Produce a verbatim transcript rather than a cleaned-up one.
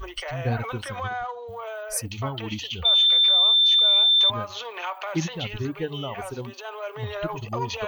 امریکایە من پێم وایە سینما وریشنە شکا تەوازن هەپارسەنجی هێزبێنی ئازەربایجان و ئەرمێنیا ئەو